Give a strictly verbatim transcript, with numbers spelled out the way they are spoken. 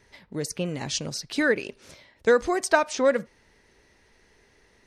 risking national security. The report stopped short of